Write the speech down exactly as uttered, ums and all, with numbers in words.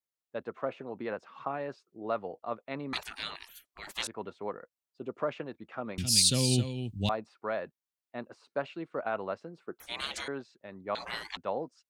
that depression will be at its highest level of any mental illness or physical disorder. So depression is becoming so, so widespread, and especially for adolescents, for teenagers and young adults,